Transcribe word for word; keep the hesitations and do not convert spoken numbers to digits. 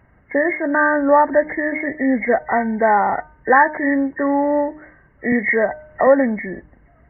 Gentlemen, Rob the kiss is and Latin do is orange.